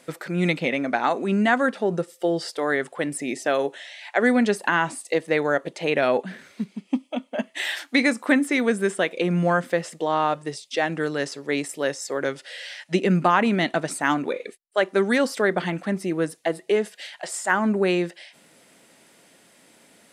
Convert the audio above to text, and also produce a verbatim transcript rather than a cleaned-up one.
of communicating about. We never told the full story of Quincy, so everyone just asked if they were a potato. Because Quincy was this like amorphous blob, this genderless, raceless, sort of the embodiment of a sound wave. Like the real story behind Quincy was as if a sound wave